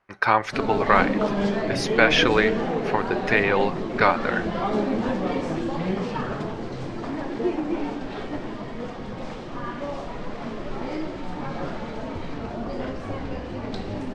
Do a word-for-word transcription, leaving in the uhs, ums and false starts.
Uncomfortable ride, especially for the tail gunner.